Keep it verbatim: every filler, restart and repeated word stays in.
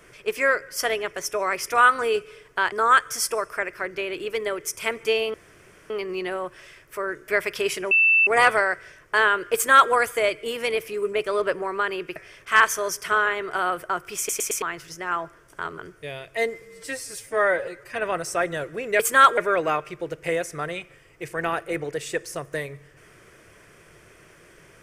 If you're setting up a store, I strongly uh, not to store credit card data, even though it's tempting and, you know, for verification or whatever. Um, it's not worth it, even if you would make a little bit more money, because hassles, time of, of P C I lines, which is now um, yeah. And just as for kind of on a side note, we never, it's not ever allow people to pay us money if we're not able to ship something